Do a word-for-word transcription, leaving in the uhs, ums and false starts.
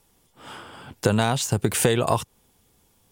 Daarnaast heb ik vele acht